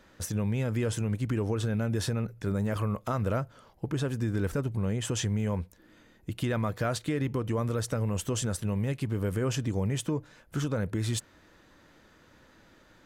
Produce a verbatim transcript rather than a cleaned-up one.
Αστυνομία, δύο αστυνομικοί πυροβόλησαν ενάντια σε έναν τριανταεννιάχρονο άνδρα, ο οποίος άφησε την τελευταία του πνοή στο σημείο. Η κυρία Μακάσκερ είπε ότι ο άνδρας ήταν γνωστός στην αστυνομία και επιβεβαίωσε ότι οι γονείς του βρίσκονταν επίσης